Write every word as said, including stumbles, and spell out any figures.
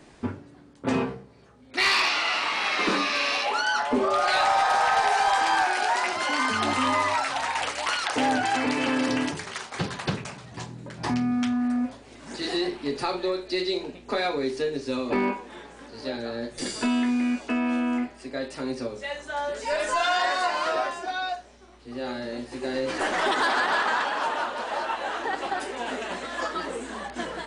其实也差不多接近快要尾声的时候，接下来是该唱一首。先生，先生，先生。接下来是该。